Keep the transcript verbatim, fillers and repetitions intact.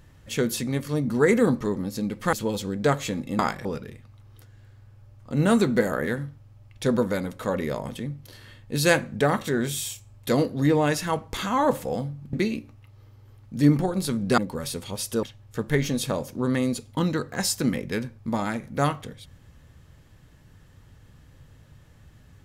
showed significantly greater improvements in depression, as well as a reduction in mortality. Another barrier to preventive cardiology is that doctors don't realize how powerful it can be. The importance of aggressive hostility for patients' health remains underestimated by doctors.